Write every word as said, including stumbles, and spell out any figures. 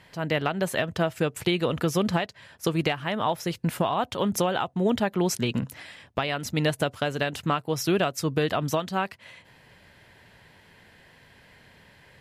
der Landesämter für Pflege und Gesundheit sowie der Heimaufsichten vor Ort und soll ab Montag loslegen. Bayerns Ministerpräsident Markus Söder zu Bild am Sonntag: